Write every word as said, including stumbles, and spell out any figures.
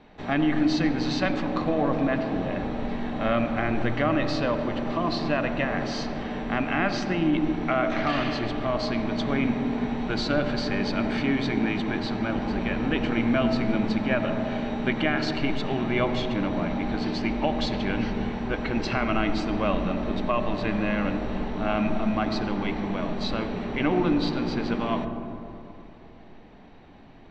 And you can see there's a central core of metal there, um, and the gun itself, which passes out a gas, and as the uh, current is passing between the surfaces and fusing these bits of metal together, literally melting them together, the gas keeps all of the oxygen away, because it's the oxygen that contaminates the weld and puts bubbles in there and, um, and makes it a weaker weld. So in all instances of our